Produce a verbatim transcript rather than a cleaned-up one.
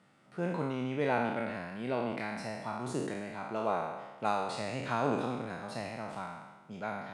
เพื่อนคนนี้เวลามีปัญหานี้เรามีการแชร์ความรู้สึกกันไหมครับระหว่างเราแชร์ให้เขาหรือเขามีปัญหาเขาแชร์ให้เราฟังมีบ้างครับ